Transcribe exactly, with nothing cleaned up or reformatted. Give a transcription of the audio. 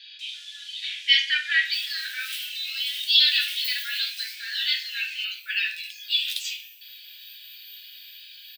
Esta práctica aún hoy en día la observan los pescadores en algunos parajes.